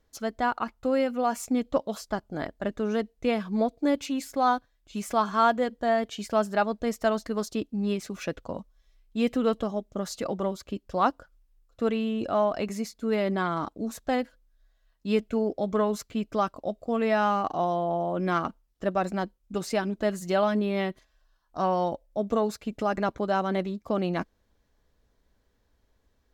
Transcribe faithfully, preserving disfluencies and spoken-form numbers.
sveta a to je vlastne to ostatné, pretože tie hmotné čísla, čísla há dé pé, čísla zdravotnej starostlivosti nie sú všetko. Je tu do toho proste obrovský tlak, ktorý o, existuje na úspech. Je tu obrovský tlak okolia o, na trebárs na dosiahnuté vzdelanie, o, obrovský tlak na podávané výkony, na